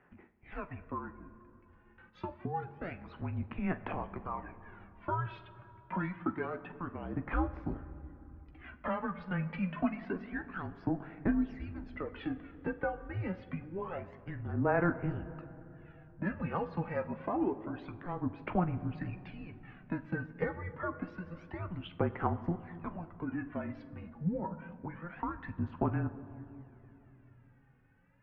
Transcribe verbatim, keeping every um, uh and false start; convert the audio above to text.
heavy burden. So four things when you can't talk about it. First, pray for God to provide a counselor. Proverbs nineteen twenty says, hear counsel and receive instruction, that thou mayest be wise in thy latter end. Then we also have a follow-up verse in Proverbs twenty verse eighteen that says, every purpose is established by counsel, and with good advice make war. We've referred to this one in